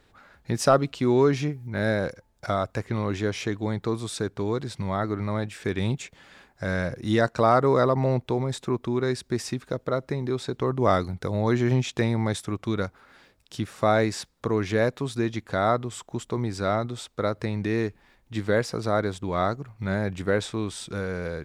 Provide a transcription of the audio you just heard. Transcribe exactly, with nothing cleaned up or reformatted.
A gente sabe que hoje, né, a tecnologia chegou em todos os setores, no agro não é diferente, é, e a Claro ela montou uma estrutura específica para atender o setor do agro. Então hoje a gente tem uma estrutura que faz projetos dedicados, customizados para atender diversas áreas do agro, né, diversos é,